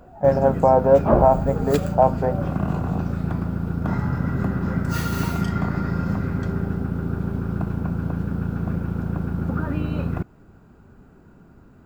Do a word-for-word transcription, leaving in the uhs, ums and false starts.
and her father, half English, half French.